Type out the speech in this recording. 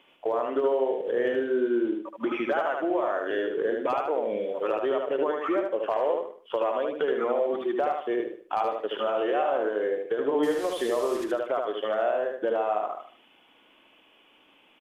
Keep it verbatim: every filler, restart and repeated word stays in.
cuando él visitara Cuba, que él va con relativa frecuencia, por favor, solamente no visitarse a las personalidades de, del gobierno, sino que visitarse a las personalidades de la